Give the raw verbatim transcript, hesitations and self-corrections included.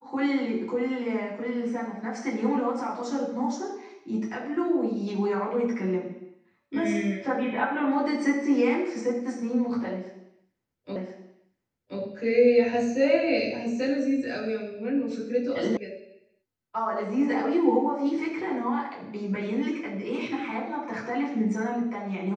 كل كل كل سنة في نفس اليوم اللي هو تسعتاشر اتناشر يتقابلوا وي- ويقعدوا يتكلموا. بس امم. فبيتقابلوا لمدة ست أيام في ست سنين مختلفة. اوكي، حاساه حاساه لذيذ قوي عموما، وفكرته اصلا جد. اه لذيذ قوي، وهو فيه فكرة ان هو بيبين لك قد ايه احنا حياتنا بتختلف من سنة للتانية. يعني